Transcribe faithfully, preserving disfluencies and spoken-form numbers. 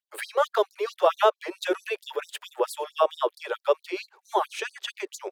વીમા કંપનીઓ દ્વારા બિનજરૂરી કવરેજ પર વસૂલવામાં આવતી રકમથી હું આશ્ચર્યચકિત છું.